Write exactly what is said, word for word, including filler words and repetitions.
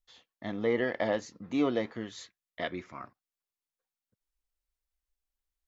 and later as Deo Lakers Abbey Farm.